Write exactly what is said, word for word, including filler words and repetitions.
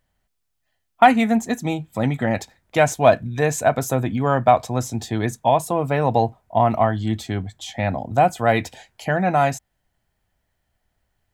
Hi, heathens, it's me, Flamey Grant. Guess what? This episode that you are about to listen to is also available on our YouTube channel. That's right, Karen and I